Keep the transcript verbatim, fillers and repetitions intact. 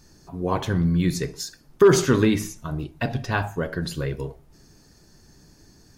Water Music's first release on the Epitaph Records label.